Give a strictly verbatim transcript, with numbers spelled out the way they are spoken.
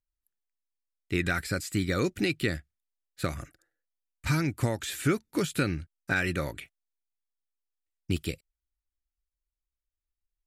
Det är dags att stiga upp, Nicke, sa han. Pannkaksfrukosten är idag. Nicke.